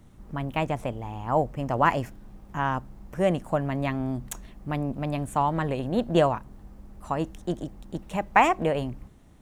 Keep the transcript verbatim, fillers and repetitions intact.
มันใกล้จะเสร็จแล้วเพียงแต่ว่าไอ้เพื่อนอีกคนมันยังมันมันยังซ้อมมันเหลืออีกนิดเดียวอ่ะขออีกอีกอีกอีกแค่แป๊บเดียวเอง